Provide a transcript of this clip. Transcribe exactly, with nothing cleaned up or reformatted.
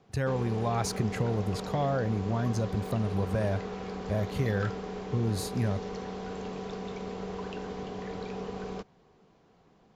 terribly lost control of his car, and he winds up in front of Levert back here, who's, you know,